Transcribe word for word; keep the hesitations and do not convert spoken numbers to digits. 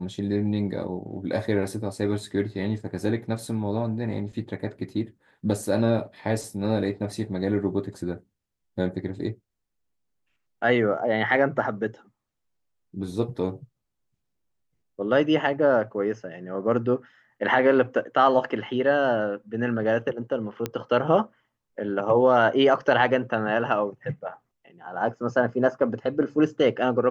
ماشين ليرنينج او بالاخر رستها سايبر سكيورتي يعني، فكذلك نفس الموضوع عندنا يعني في تراكات كتير. بس انا حاسس ان انا لقيت نفسي في مجال الروبوتكس ده. فاهم الفكره في ايه؟ ايوه، يعني حاجه انت حبيتها. بالظبط اه. والله دي حاجه كويسه، يعني هو برضو الحاجه اللي بتعلق الحيره بين المجالات اللي انت المفروض تختارها، اللي هو ايه اكتر حاجه انت مالها او بتحبها. يعني على عكس مثلا في ناس كانت بتحب الفول ستاك، انا